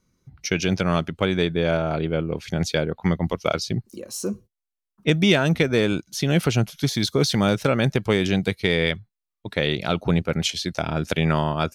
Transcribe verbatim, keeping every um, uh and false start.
cioè gente non ha più pallida idea a livello finanziario come comportarsi. Yes. E B anche del, sì, noi facciamo tutti questi discorsi, ma letteralmente poi è gente che, ok, alcuni per necessità, altri no, altri